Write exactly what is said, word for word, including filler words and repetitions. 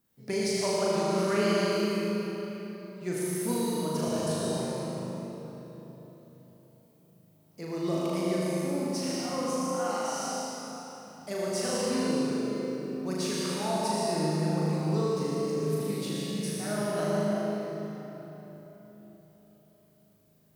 based on what you crave, your food will tell that story. It will look, and your food tells us, it will tell you what you're called to do and what you will do in the future. You tell that.